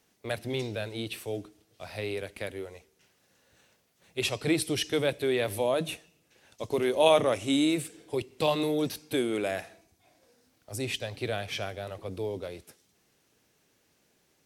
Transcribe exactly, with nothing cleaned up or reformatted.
mert minden így fog a helyére kerülni. És ha Krisztus követője vagy, akkor ő arra hív, hogy tanuld tőle az Isten királyságának a dolgait.